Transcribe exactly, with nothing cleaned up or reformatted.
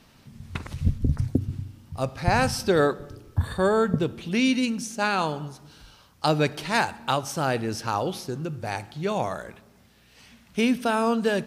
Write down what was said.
A pastor heard the pleading sounds of a cat outside his house in the backyard. He found a